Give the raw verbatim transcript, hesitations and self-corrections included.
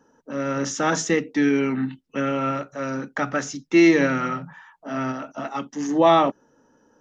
euh, ça a cette euh, euh, capacité euh, euh, à pouvoir